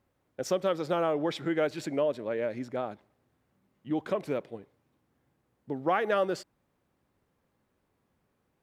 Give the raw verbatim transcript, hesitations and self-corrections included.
And sometimes it's not out of worship who God, just acknowledge him, like, yeah, he's God. You'll come to that point. But right now in this